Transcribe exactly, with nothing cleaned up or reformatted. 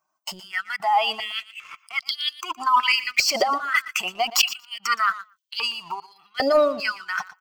ꯍꯤ ꯑꯃꯗ ꯑꯩꯅ ꯑꯦꯠꯂꯥꯟꯇꯤꯛ ꯅꯣꯡꯂꯩ ꯅꯨꯡꯁꯤꯠ ꯑꯃ ꯊꯦꯡꯅꯈꯤꯕ ꯑꯗꯨꯅ ꯑꯩꯕꯨ ꯃꯅꯨꯡ ꯌꯧꯅ